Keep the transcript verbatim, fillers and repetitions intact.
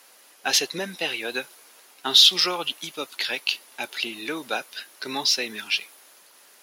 À cette même période, un sous-genre du hip-hop grec, appelé le bap, commence à émerger.